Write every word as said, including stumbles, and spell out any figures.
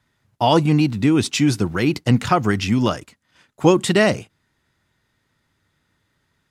All you need to do is choose the rate and coverage you like. Quote today.